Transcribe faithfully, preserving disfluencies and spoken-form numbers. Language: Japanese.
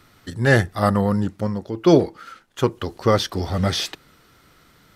ね、あの日本のことをちょっと詳しくお話して